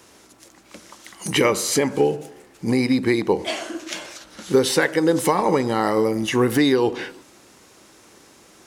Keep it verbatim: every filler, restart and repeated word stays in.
Just simple, needy people. The second and following islands reveal